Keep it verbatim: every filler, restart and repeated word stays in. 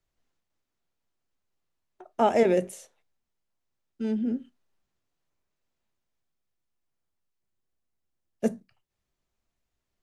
Aa, evet. Hı hı. E,